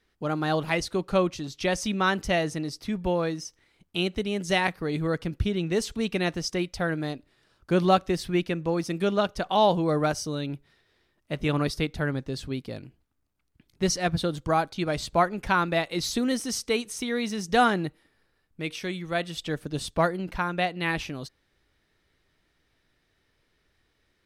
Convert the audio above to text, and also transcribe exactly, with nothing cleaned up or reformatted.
one of my old high school coaches, Jesse Montez, and his two boys, Anthony and Zachary, who are competing this weekend at the state tournament. Good luck this weekend, boys, and good luck to all who are wrestling at the Illinois State Tournament this weekend. This episode is brought to you by Spartan Combat. As soon as the state series is done, make sure you register for the Spartan Combat Nationals.